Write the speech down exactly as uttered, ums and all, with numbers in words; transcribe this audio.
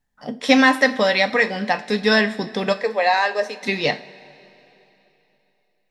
¿Qué más te podría preguntar tú yo del futuro que fuera algo así trivial?